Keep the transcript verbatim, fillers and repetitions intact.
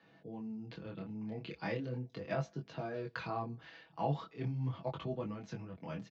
Und, äh, dann Monkey Island, der erste Teil kam auch im Oktober neunzehnhundertneunzig